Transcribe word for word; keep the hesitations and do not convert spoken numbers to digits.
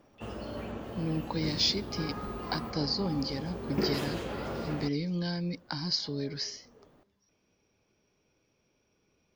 Nuko Yashiti atazongera kugera imbere y'Umwami Ahasuwerusi